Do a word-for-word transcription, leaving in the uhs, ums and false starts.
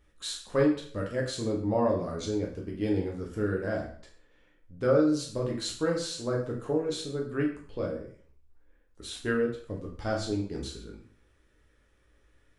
quaint but excellent moralizing at the beginning of the third act, does but express, like the chorus of a Greek play, the spirit of the passing incident.